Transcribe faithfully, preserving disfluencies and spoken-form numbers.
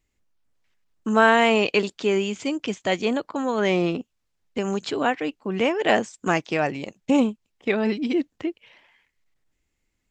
Mae, el que dicen que está lleno como de, de mucho barro y culebras. Mae, qué valiente, qué valiente.